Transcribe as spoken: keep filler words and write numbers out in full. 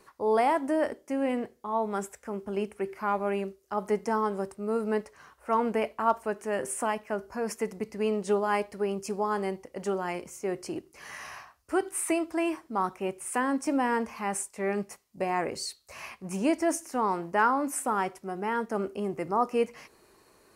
led to an almost complete recovery of the downward movement from the upward uh, cycle posted between July twenty-first and July thirtieth. Put simply, market sentiment has turned bearish due to strong downside momentum in the market.